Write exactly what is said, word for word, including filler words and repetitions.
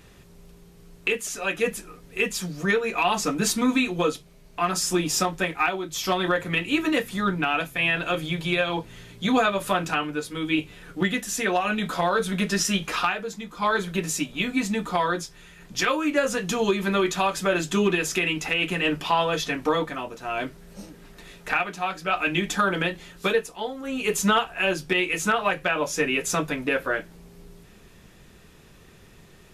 it's like it's it's really awesome. This movie was honestly something I would strongly recommend. Even if you're not a fan of Yu-Gi-Oh, you will have a fun time with this movie. We get to see a lot of new cards. We get to see Kaiba's new cards. We get to see Yugi's new cards. Joey doesn't duel, even though he talks about his duel disc getting taken and polished and broken all the time. Kaiba talks about a new tournament, but it's only, it's not as big, it's not like Battle City, it's something different.